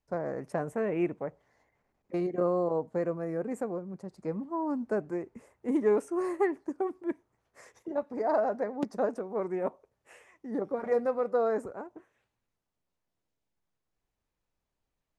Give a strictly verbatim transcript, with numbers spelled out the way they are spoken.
O sea, el chance de ir, pues. Pero, pero me dio risa, pues el muchacho, que móntate. Y yo, suéltame. Y apiádate, muchacho, por Dios. Y yo corriendo por todo eso. Ah,